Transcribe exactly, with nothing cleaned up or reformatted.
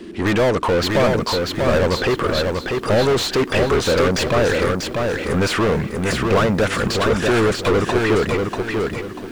You read all the correspondence, you write all the papers, all the papers, all those state papers that are inspired here, in this room, in this room, blind deference to a theory of political purity.